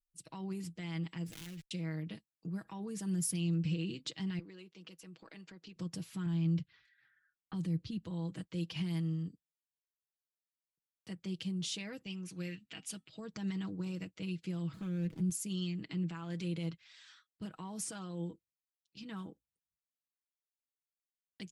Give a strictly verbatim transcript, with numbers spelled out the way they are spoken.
it's always been, as I've shared, we're always on the same page. And I really think it's important for people to find other people that they can that they can share things with that support them in a way that they feel heard and seen and validated, but also, you know, like